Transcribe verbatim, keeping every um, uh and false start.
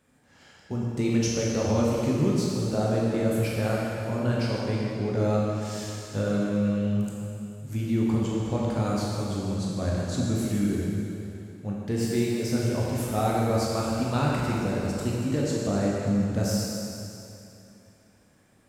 Und dementsprechend auch häufig genutzt und damit eher verstärkt Online-Shopping oder ähm, Videokonsum, Podcast-Konsum und so weiter zu beflügeln. Und deswegen ist natürlich auch die Frage, was macht die Marketingseite, was trägt die dazu bei, dass